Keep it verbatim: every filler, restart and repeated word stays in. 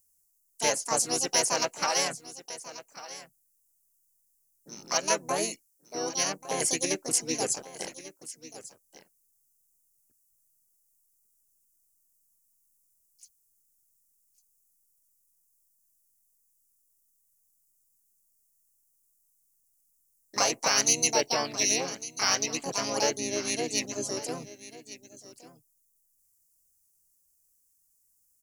फंस में से पैसा अलग खा रहे हैं। मतलब भाई लोग यहाँ पैसे के लिए कुछ भी कर सकते हैं, कुछ भी कर सकते हैं। भाई पानी नहीं बचा उनके लिए, पानी भी खत्म हो रहा है धीरे धीरे, ये भी तो सोचो।